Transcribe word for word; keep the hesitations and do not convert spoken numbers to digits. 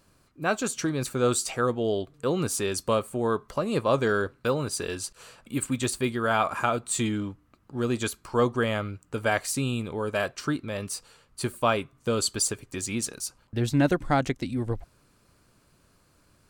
not just treatments for those terrible illnesses, but for plenty of other illnesses. If we just figure out how to really just program the vaccine or that treatment to fight those specific diseases. There's another project that you were